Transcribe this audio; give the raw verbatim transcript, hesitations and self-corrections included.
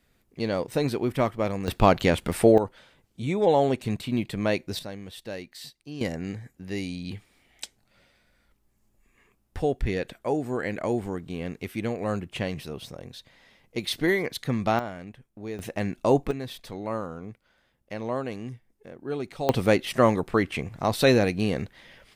you know, things that we've talked about on this podcast before, you will only continue to make the same mistakes in the pulpit over and over again if you don't learn to change those things. Experience combined with an openness to learn and learning really cultivates stronger preaching. I'll say that again.